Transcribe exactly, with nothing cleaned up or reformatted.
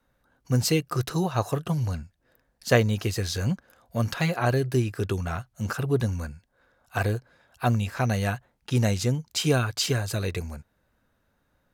मोनसे गोथौ हाखर दंमोन, जायनि गेजेरजों अन्थाइ आरो दै गोदौना ओंखारबोदोंमोन आरो आंनि खानाइया गिनायजों थिया-थिया जालायदोंमोन।